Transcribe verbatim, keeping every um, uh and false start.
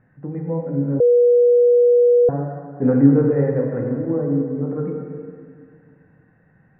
Tú mismo, en de los libros de, de autoayuda y, y otro tipo.